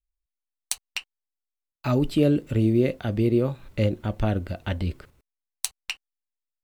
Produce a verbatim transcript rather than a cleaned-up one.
Auchiel riwie abiriyo en apar ga adek.